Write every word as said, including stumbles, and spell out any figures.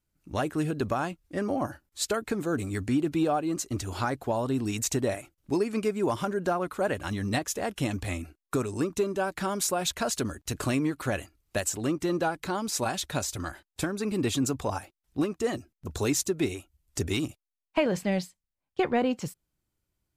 likelihood to buy, and more. Start converting your B two B audience into high-quality leads today. We'll even give you a one hundred dollars credit on your next ad campaign. Go to linkedin.com slash customer to claim your credit. That's linkedin.com slash customer. Terms and conditions apply. LinkedIn, the place to be, to be. Hey, listeners, get ready to...